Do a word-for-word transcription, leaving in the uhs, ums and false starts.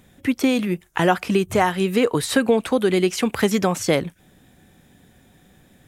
député élu, alors qu'il était arrivé au second tour de l'élection présidentielle.